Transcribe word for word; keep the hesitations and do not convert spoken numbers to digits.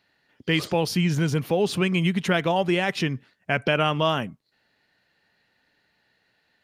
Baseball season is in full swing, and you can track all the action at BetOnline.